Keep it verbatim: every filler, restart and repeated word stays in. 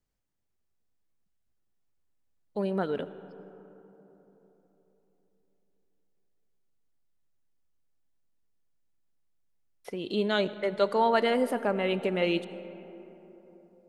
Un inmaduro. Sí, y no, intentó como varias veces sacarme a bien que me ha dicho.